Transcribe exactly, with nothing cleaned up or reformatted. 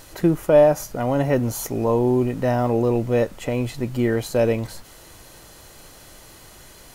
too fast. I went ahead and slowed it down a little bit, changed the gear settings.